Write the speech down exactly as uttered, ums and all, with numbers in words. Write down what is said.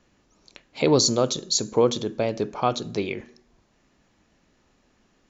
He was not supported by the party there.